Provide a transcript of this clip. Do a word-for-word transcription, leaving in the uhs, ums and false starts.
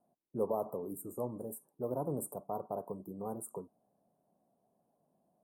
Lobato y sus hombres lograron escapar para continuar escoltando.